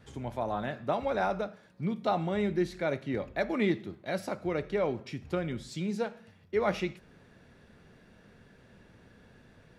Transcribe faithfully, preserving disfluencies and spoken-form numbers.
costuma falar, né? Dá uma olhada no tamanho desse cara aqui, ó. É bonito. Essa cor aqui é o titânio cinza. Eu achei que